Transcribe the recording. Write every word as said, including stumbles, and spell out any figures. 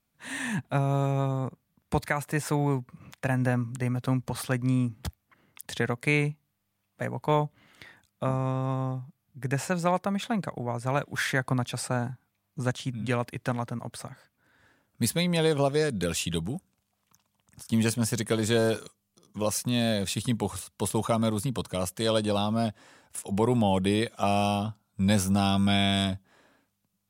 Uh, podcasty jsou trendem, dejme tomu poslední tři roky, pejvoko. Uh, kde se vzala ta myšlenka u vás? Ale už jako na čase začít hmm. dělat i tenhle ten obsah. My jsme ji měli v hlavě delší dobu, s tím, že jsme si říkali, že vlastně všichni posloucháme různý podcasty, ale děláme v oboru módy a neznáme